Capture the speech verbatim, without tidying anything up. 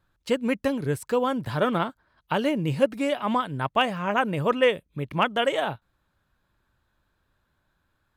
ᱪᱮᱫ ᱢᱤᱫᱴᱟᱝ ᱨᱟᱹᱥᱠᱟᱹᱣᱟᱱ ᱫᱷᱟᱨᱚᱱᱟ ! ᱟᱞᱮ ᱱᱤᱦᱟᱹᱛ ᱜᱮ ᱟᱢᱟᱜ ᱱᱟᱯᱟᱭ ᱦᱟᱦᱟᱲᱟ ᱱᱮᱦᱚᱨ ᱞᱮ ᱢᱤᱴᱢᱟᱴ ᱫᱟᱲᱮᱭᱟᱜᱼᱟ ᱾